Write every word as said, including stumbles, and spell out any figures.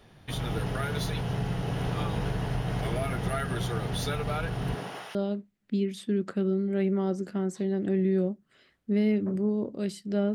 of their privacy. Um, a lot of drivers are upset about it. Bir sürü kadın rahim ağzı kanserinden ölüyor ve bu aşıda